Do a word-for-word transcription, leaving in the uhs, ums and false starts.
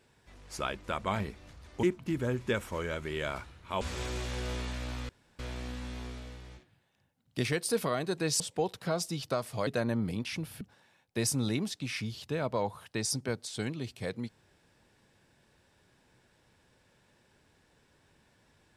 Seid dabei. Lebt die Welt der Feuerwehr. Haupt Geschätzte Freunde des Podcasts, ich darf heute einem Menschen, dessen Lebensgeschichte, aber auch dessen Persönlichkeit mich